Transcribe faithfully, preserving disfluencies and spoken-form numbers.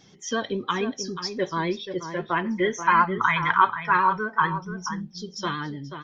Im Einzugsbereich des Verbandes haben eine Abgabe an diesen zu zahlen.